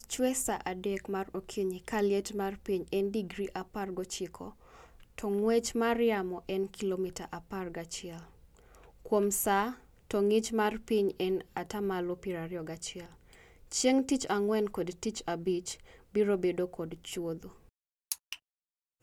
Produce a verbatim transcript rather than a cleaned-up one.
Chwe saa adek mar okinyi ka liet mar piny en digri apar gochiko to ng'wech mar yamo en kilomita apar gachiel. Kuom saa to ng'ich mar piny en atamalo piero ariyo gachiel. Chieng' tich ang'wen kod tich abich biro bedo kod chuodho.